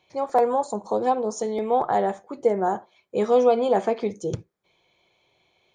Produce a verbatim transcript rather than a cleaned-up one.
triomphalement son programme d'enseignement à la Kuthéma et rejoignit la faculté.